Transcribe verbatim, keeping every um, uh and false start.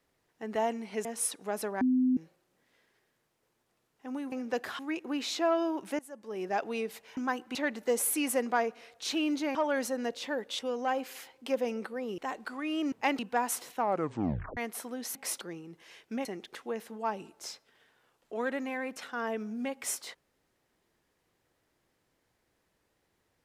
and then his resurrection. And we the we show visibly that we've might be entered this season by changing colors in the church to a life-giving green. That green and the best thought of translucent green mixed with white. Ordinary time mixed